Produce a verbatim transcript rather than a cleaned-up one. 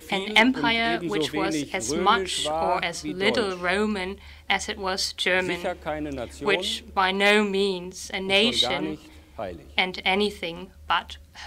an empire which was as much or as little Roman as it was German, which by no means a nation and anything but